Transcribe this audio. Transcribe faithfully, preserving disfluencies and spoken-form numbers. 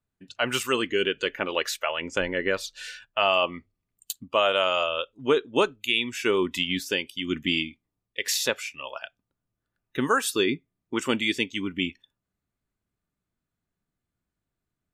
I'm just really good at the kind of like spelling thing, I guess. Um, but uh, what what game show do you think you would be exceptional at? Conversely, which one do you think you would be